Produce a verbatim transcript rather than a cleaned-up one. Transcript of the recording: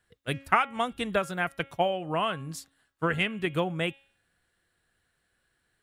Like, Todd Monken doesn't have to call runs for him to go make